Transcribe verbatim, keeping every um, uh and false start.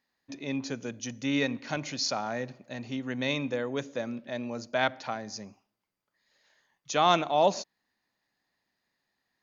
into the Judean countryside, and he remained there with them and was baptizing. John also